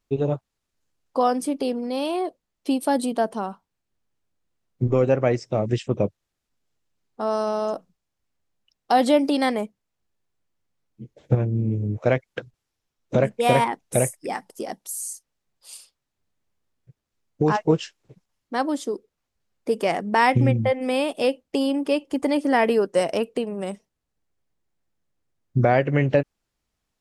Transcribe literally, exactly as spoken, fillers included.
ये जरा। कौन सी टीम ने फीफा जीता था? दो हज़ार बाईस का विश्व कप। अ, अर्जेंटीना ने। करेक्ट। Correct correct यप्स correct. यप्स यप्स। पूछ आगे पूछ। मैं पूछू। ठीक है, हम्म, बैडमिंटन में एक टीम के कितने खिलाड़ी होते हैं एक टीम में? बैडमिंटन